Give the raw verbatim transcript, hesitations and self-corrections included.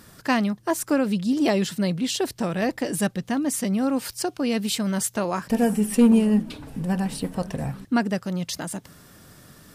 spotkaniu. A skoro Wigilia już w najbliższy wtorek, zapytamy seniorów, co pojawi się na stołach. Tradycyjnie dwanaście potraw. Magda Konieczna zapyta.